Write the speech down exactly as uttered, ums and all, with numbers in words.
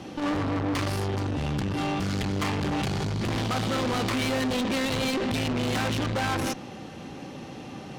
Mas não havia ninguém que me ajudasse.